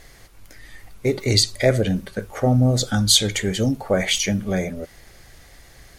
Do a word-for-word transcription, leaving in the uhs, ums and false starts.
It is evident that Cromwell's answer to his own question lay in repetition.